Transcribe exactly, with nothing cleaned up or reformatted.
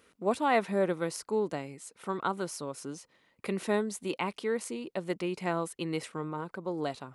What I have heard of her school days from other sources confirms the accuracy of the details in this remarkable letter.